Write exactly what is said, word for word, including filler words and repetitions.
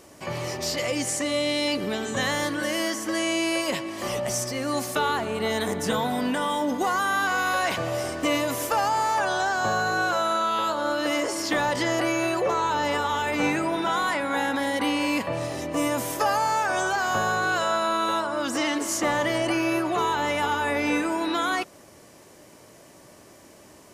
Chasing relentlessly, I still fight and I don't know why. If our love is tragedy, why are you my remedy? If our love's insanity, why are you my...